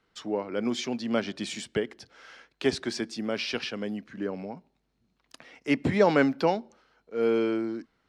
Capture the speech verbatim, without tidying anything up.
Soit la notion d'image était suspecte. Qu'est-ce que cette image cherche à manipuler en moi? Et puis, en même temps, euh,